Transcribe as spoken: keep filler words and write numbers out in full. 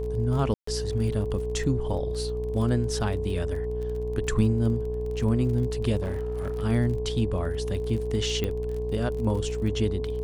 The Nautilus is made up of two hulls, one inside the other. Between them, joining them together, are iron T-bars that give this ship the utmost rigidity.